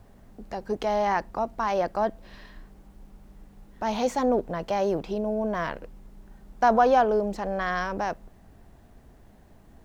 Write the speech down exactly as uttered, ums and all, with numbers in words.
แต่คือแกก็ไปอ่ะก็ไปให้สนุกนะแกอยู่ที่นู่นน่ะแต่ว่าอย่าลืมฉันนะแบบ